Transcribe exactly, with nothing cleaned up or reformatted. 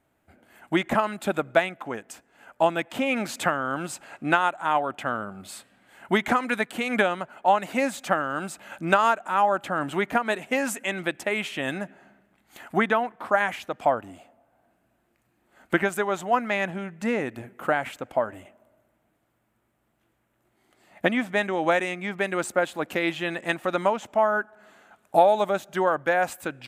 We come to the banquet on the King's terms, not our terms. We come to the kingdom on His terms, not our terms. We come at His invitation. We don't crash the party. Because there was one man who did crash the party. And you've been to a wedding, you've been to a special occasion, and for the most part, all of us do our best to